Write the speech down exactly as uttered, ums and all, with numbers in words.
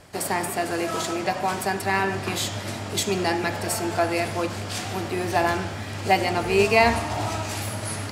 száz százalékosan ide koncentrálunk, és, és mindent megteszünk azért, hogy, hogy győzelem legyen a vége.